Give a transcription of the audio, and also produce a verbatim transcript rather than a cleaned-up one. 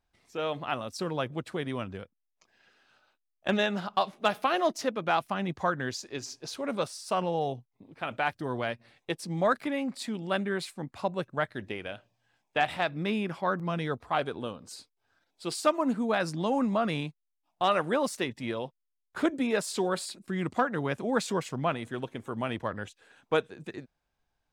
So I don't know. It's sort of like, which way do you want to do it? And then uh, my final tip about finding partners is, is sort of a subtle kind of backdoor way. It's marketing to lenders from public record data that have made hard money or private loans. So someone who has loaned money on a real estate deal could be a source for you to partner with, or a source for money if you're looking for money partners. But th-